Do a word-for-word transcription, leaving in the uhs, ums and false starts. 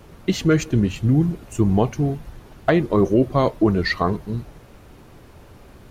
Ich möchte mich nun zum Motto "Ein Europa ohne Schranken"